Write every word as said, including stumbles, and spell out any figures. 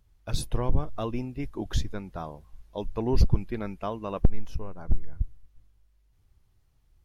Es troba a l'Índic occidental: el talús continental de la península Aràbiga.